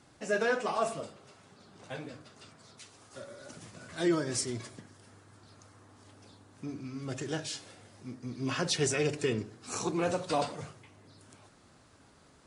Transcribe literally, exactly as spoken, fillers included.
زي ده يطلع اصلا. انجل. ايوه يا سيدي. ما تقلقش، محدش هيزعجك تاني. خد مرايتك وطلع بره.